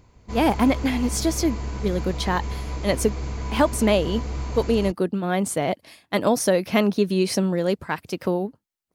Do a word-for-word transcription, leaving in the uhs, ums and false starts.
Yeah, and, it, and it's just a really good chat, and it's a helps me put me in a good mindset, and also can give you some really practical